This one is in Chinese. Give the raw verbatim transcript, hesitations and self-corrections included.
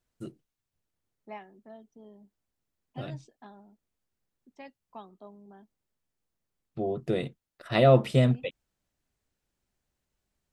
字，两个字，它是呃，在广东吗？不对，还要偏北。